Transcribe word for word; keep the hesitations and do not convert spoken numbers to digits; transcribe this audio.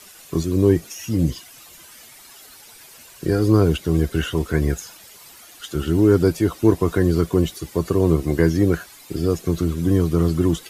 позывной «Синий». Я знаю, что мне пришел конец, что живу я до тех пор, пока не закончатся патроны в магазинах, заткнутых в гнезда разгрузки.